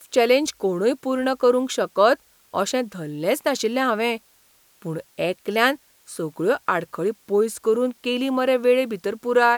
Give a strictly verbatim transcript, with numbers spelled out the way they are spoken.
Challenge कोणूय पूर्ण करूंक शकत अशें धल्लेंच नाशिल्लें हावें, पूण एकल्यान सगळ्यो आडखळी पयस करून केली मरे वेळेभितर पुराय.